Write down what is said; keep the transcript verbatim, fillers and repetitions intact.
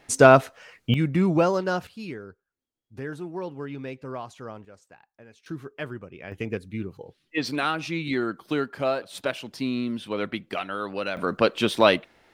stuff, you do well enough here, there's a world where you make the roster on just that. And it's true for everybody. I think that's beautiful. Is Najee your clear-cut special teams, whether it be gunner or whatever, but just like